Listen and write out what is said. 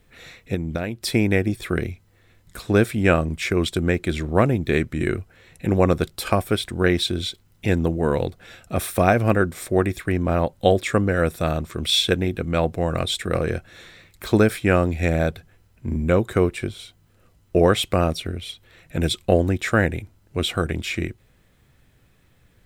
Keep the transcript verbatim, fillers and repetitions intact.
In nineteen eighty-three, Cliff Young chose to make his running debut in one of the toughest races in the world, a five hundred forty-three mile ultra-marathon from Sydney to Melbourne, Australia. Cliff Young had no coaches or sponsors, and his only training was herding sheep.